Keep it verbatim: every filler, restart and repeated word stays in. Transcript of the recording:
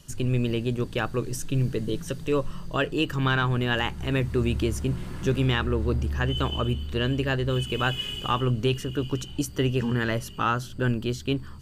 Skin में मिलेगी, जो कि आप लोग स्क्रीन पे देख सकते हो। और एक हमारा होने वाला है एम एट टू वी की स्किन, जो कि मैं आप लोगों को दिखा देता हूँ, अभी तुरंत दिखा देता हूँ इसके बाद। तो आप लोग देख सकते हो कुछ इस तरीके का होने वाला है स्पार्क्स गन की स्किन।